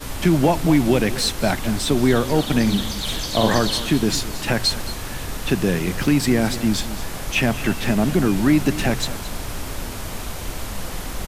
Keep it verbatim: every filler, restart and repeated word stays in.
to what we would expect. And so we are opening our hearts to this text today, Ecclesiastes chapter ten. I'm going to read the text